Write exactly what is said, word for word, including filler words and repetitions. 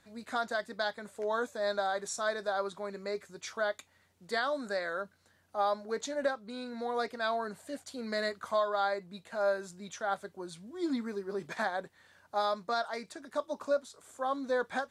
we contacted back and forth, and uh, I decided that I was going to make the trek down there, um, which ended up being more like an hour and fifteen minute car ride because the traffic was really, really, really bad. Um, but I took a couple clips from their pet